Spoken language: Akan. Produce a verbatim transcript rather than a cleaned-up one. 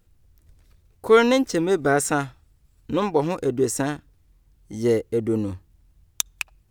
Kor ne nkyɛmu ebiasa no mbɔho aduasa yɛ eduonu.